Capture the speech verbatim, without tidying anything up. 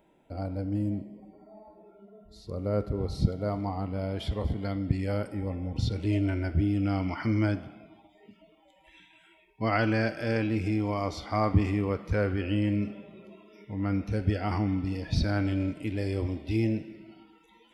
العالمين، الصلاة والسلام على أشرف الأنبياء والمرسلين نبينا محمد وعلى آله وأصحابه والتابعين ومن تبعهم بإحسان إلى يوم الدين.